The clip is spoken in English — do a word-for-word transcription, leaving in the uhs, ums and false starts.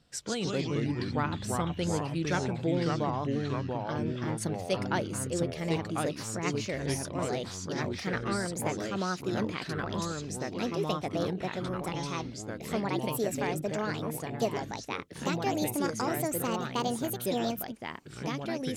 Explain, like when you drop something, like if you dropped a bowling ball on, on some thick ice, it would kind of have these like fractures or like, you know, kind of arms that come off the impact point. I do think that they, that the wounds on his head, from what I can see as far as the drawings, did look like that. Doctor Leesma also said that in his experience, Doctor Leesma